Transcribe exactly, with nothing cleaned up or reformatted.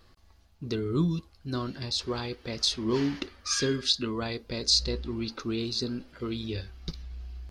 The route, known as Rye Patch Road, serves the Rye Patch State Recreation Area.